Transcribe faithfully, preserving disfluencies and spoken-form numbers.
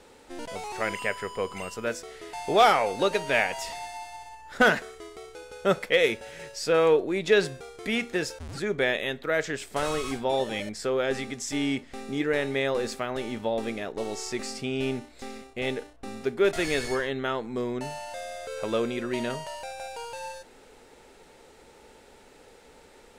of trying to capture a Pokemon. So that's... Wow, look at that! Huh! Okay, so we just beat this Zubat, and Thrasher's finally evolving. So as you can see, Nidoran male is finally evolving at level sixteen. And the good thing is we're in Mount Moon. Hello, Nidorino.